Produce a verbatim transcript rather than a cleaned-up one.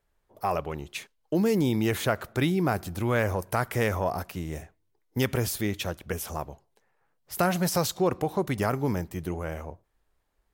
alebo nič. Umením je však prijímať druhého takého, aký je. Nepresviečať bezhlavo. Snažme sa skôr pochopiť argumenty druhého.